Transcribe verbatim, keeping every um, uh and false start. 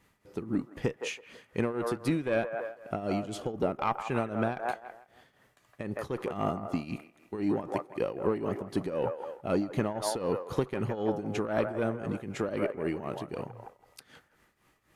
the root pitch. In order to do that, uh, you just hold down Option on a Mac and click on the where you want the uh, where you want them to go. Uh, you can also click and hold and drag them, and you can drag it where you want it to go.